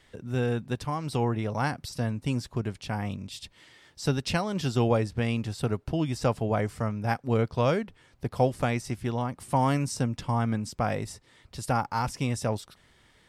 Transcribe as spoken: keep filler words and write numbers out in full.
The the time's already elapsed and things could have changed. So the challenge has always been to sort of pull yourself away from that workload, the coalface, if you like, find some time and space to start asking yourselves